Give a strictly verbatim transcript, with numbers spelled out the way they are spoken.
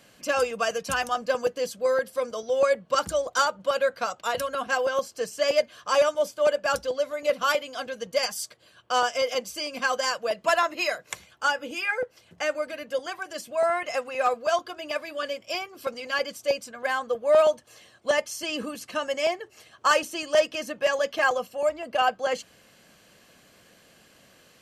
Tell you, by the time I'm done with this word from the Lord, buckle up, Buttercup. I don't know how else to say it. I almost thought about delivering it hiding under the desk uh, and, and seeing how that went. But I'm here. I'm here, and we're going to deliver this word, and we are welcoming everyone in, in from the United States and around the world. Let's see who's coming in. I see Lake Isabella, California. God bless you.